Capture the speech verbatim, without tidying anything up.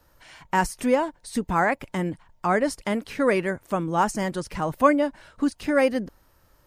Astria Suparik, an artist and curator from Los Angeles, California, who's curated